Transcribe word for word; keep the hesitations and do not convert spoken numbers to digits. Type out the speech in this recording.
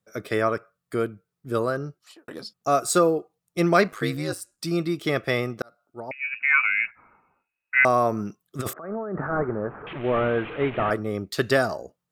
a chaotic good villain. Sure, I guess. Uh, so in my previous D and D campaign, that Rob, um, the final antagonist was a guy named Tadel.